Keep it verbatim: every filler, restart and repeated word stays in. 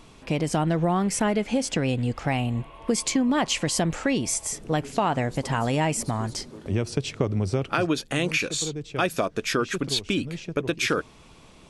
is on the wrong side of history in Ukraine was too much for some priests, like Father Vitaly Eismont. I was anxious. I thought the church would speak, but the church